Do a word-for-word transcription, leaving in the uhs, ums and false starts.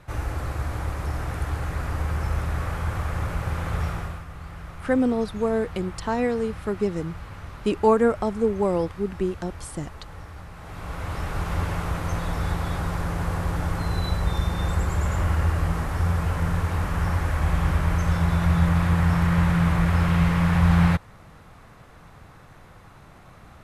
Criminals were entirely forgiven, the order of the world would be upset.